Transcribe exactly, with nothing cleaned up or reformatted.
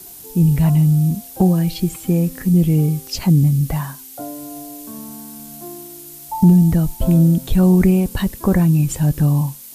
인간은 오아시스의 그늘을 찾는다. 눈 덮인 겨울의 밭고랑에서도